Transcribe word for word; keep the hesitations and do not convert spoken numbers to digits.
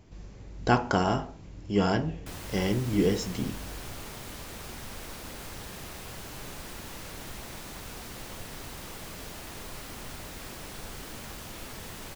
Taka Yuan and U S D.